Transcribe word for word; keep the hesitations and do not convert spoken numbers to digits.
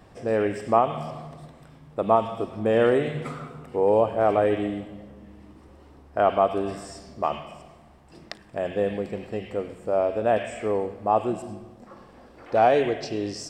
Mary's month, the month of Mary, or Our Lady, Our Mother's month. And then we can think of uh, the natural Mother's Day, which is